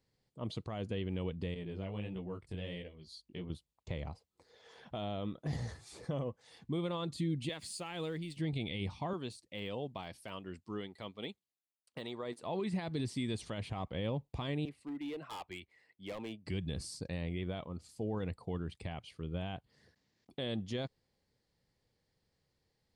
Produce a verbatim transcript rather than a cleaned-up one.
I'm surprised I even know what day it is. I went into work today and it was it was chaos. Um, so moving on to Jeff Seiler. He's drinking a Harvest Ale by Founders Brewing Company. And he writes, always happy to see this fresh hop ale. Piney, fruity, and hoppy. Yummy goodness. And I gave that one four and a quarters caps for that. And Jeff